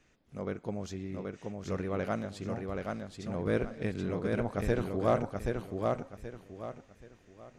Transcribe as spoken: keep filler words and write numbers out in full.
No ver cómo si no ver cómo los rivales ganan, si los rivales ganan, sino ver lo que tenemos que hacer, jugar, que hacer, jugar, hacer, jugar, hacer, jugar.